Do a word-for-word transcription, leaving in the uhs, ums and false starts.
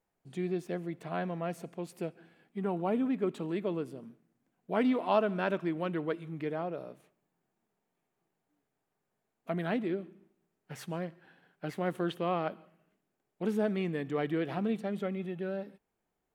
do this every time? Am I supposed to, you know, why do we go to legalism? Why do you automatically wonder what you can get out of? I mean, I do. That's my, that's my first thought. What does that mean then? Do I do it? How many times do I need to do it?